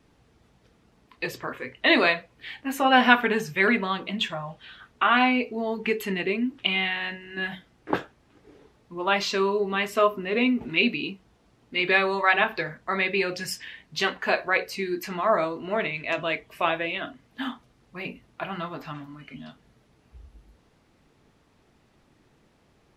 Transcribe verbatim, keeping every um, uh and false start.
It's perfect. Anyway, that's all I have for this very long intro. I will get to knitting, and will I show myself knitting? Maybe. Maybe I will right after. Or maybe I'll just jump cut right to tomorrow morning at like five A M Wait, I don't know what time I'm waking up.